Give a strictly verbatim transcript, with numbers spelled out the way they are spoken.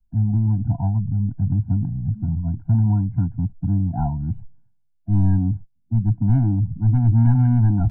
and we went to all of them every Sunday. And so, like, Sunday morning church was three hours, and we just knew, like, it was never even a